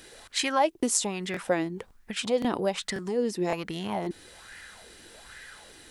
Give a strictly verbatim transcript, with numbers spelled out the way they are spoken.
She liked the stranger friend, but she did not wish to lose Raggedy Ann.